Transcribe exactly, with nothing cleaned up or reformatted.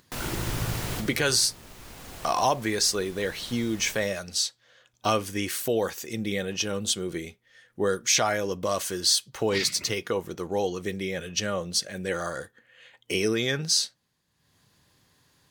Because obviously they're huge fans of the fourth Indiana Jones movie, where Shia LaBeouf is poised to take over the role of Indiana Jones, and there are aliens